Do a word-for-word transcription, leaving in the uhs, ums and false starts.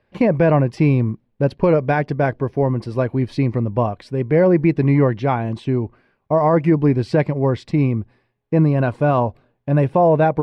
Can't bet on a team that's put up back-to-back performances like we've seen from the Bucs. They barely beat the New York Giants, who are arguably the second worst team in the N F L, and they follow that